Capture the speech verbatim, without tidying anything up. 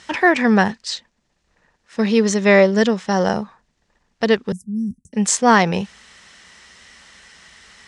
not hurt her much, for he was a very little fellow, but it was wet and slimy.